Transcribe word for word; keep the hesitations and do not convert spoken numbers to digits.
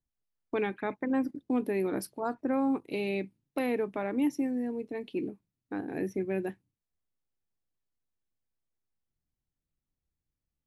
Bueno, acá apenas, como te digo, las cuatro, eh, pero para mí ha sido un día muy tranquilo, a a decir verdad.